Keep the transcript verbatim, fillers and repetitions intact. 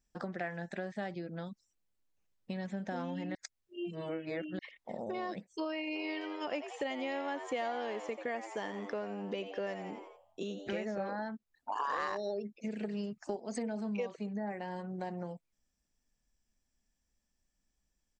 a comprar nuestro desayuno y nos sentábamos en Sí, el Burger me Ay, acuerdo. Extraño demasiado ese croissant con bacon y queso. ¿verdad? ¡Ah! ¡Ay, qué rico! O sea, no son Qué muffins de arándano.